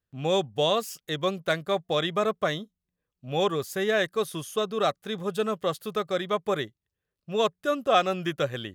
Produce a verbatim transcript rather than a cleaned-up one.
ମୋ ବସ୍ ଏବଂ ତାଙ୍କ ପରିବାର ପାଇଁ ମୋ ରୋଷେଇଆ ଏକ ସୁସ୍ୱାଦୁ ରାତ୍ରିଭୋଜନ ପ୍ରସ୍ତୁତ କରିବା ପରେ ମୁଁ ଅତ୍ୟନ୍ତ ଆନନ୍ଦିତ ହେଲି।